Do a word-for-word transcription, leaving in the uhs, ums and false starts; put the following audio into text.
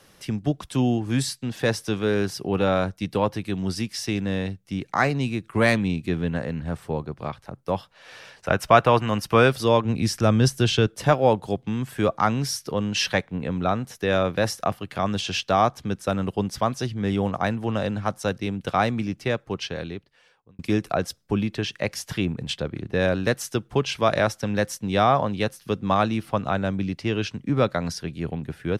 Timbuktu Wüstenfestivals oder die dortige Musikszene, die einige Grammy-GewinnerInnen hervorgebracht hat. Doch seit zweitausendzwölf sorgen islamistische Terrorgruppen für Angst und Schrecken im Land. Der westafrikanische Staat mit seinen rund zwanzig Millionen EinwohnerInnen hat seitdem drei Militärputsche erlebt und gilt als politisch extrem instabil. Der letzte Putsch war erst im letzten Jahr und jetzt wird Mali von einer militärischen Übergangsregierung geführt.